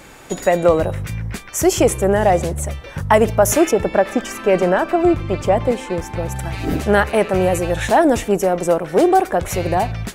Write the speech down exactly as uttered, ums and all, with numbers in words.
пять долларов. Существенная разница. А ведь по сути это практически одинаковые печатающие устройства. На этом я завершаю наш видеообзор. Выбор, как всегда,